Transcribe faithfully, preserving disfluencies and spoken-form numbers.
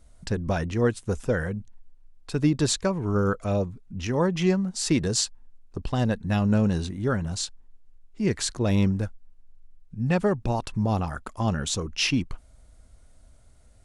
by George the Third, to the discoverer of Georgium Sidus, the planet now known as Uranus, he exclaimed, "Never bought monarch honor so cheap."